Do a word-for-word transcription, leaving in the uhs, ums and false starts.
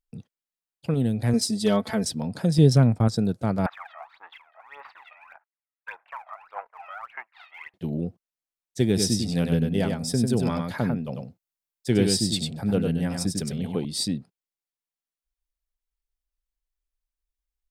通灵人看世界要看什么？看世界上发生的大大小小的事情，这些事情的状况中，我们要去解读这个事情的能量，甚至我们要看懂这个事情它的能量是怎么一回事。